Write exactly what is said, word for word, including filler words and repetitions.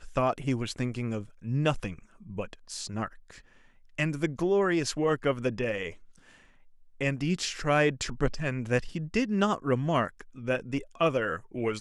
thought he was thinking of nothing but snark, and the glorious work of the day, and each tried to pretend that he did not remark that the other was